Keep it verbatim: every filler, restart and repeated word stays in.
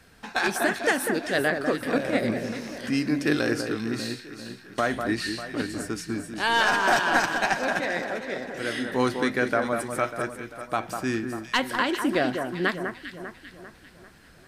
Ich sag das, Nutella, guck, okay. Die Nutella ist für mich weiblich, weil sie so süß ist. Ah, okay, okay. Oder wie Boris Becker damals gesagt hat, Babsi. Als einziger. Nackt.